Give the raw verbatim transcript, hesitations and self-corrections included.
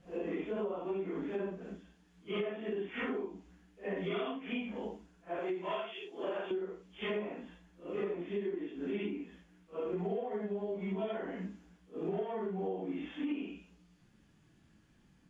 that they still have lingering symptoms. Yes, it is true that young people have a much lesser chance of getting serious disease. But the more and more we learn, the more and more we see